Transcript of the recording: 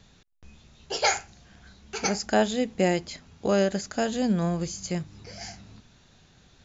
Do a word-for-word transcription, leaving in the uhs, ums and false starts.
расскажи пять ой расскажи новости